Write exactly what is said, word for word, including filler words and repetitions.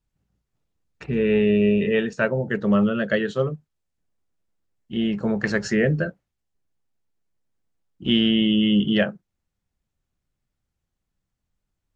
que él está como que tomando en la calle solo y como que se accidenta y, y ya.